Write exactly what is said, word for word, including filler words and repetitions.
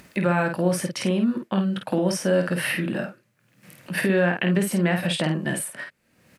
über große Themen und große Gefühle. Für ein bisschen mehr Verständnis.